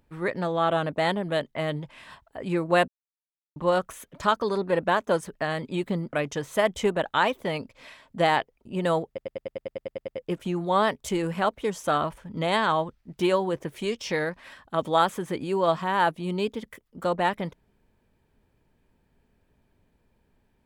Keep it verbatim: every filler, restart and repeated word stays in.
written a lot on abandonment, and your web books talk a little bit about those, and you can, what I just said too, but I think that, you know, if you want to help yourself now deal with the future of losses that you will have, you need to go back and